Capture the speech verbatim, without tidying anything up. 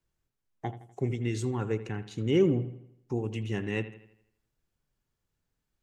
en combinaison avec un kiné ou pour du bien-être?